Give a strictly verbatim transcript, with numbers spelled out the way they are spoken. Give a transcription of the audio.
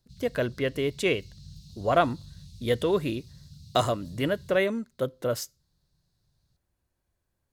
त्यकल्प्यते चेत् वरं यतोहि अहं दिनत्रयं तत्र